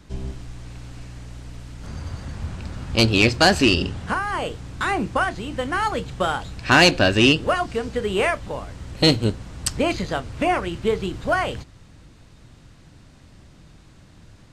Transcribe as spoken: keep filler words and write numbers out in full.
And here's Buzzy. Hi, I'm Buzzy the Knowledge Bug. Hi, Buzzy. Welcome to the airport. This is a very busy place.